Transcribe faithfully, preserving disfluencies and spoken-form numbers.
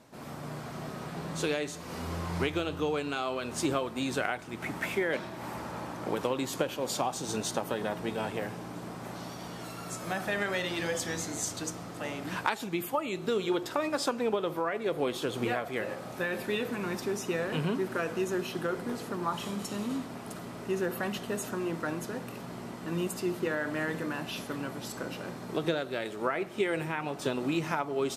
So guys, we're gonna go in now and see how these are actually prepared with all these special sauces and stuff like that we got here. My favorite way to eat oysters is just plain. Actually, before you do, you were telling us something about a variety of oysters we yeah, have here. There are three different oysters here. Mm-hmm. We've got, these are Shogokus from Washington, these are French Kiss from New Brunswick, and these two here are Marigamesh from Nova Scotia. Look at that, guys. Right here in Hamilton, we have oysters.